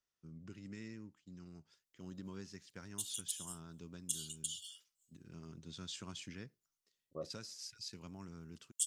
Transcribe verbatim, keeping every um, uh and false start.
brimés ou qui, n'ont, qui ont eu des mauvaises expériences sur un domaine, de, de, de, de, sur un sujet. Ouais. Et ça, ça, c'est vraiment le, le truc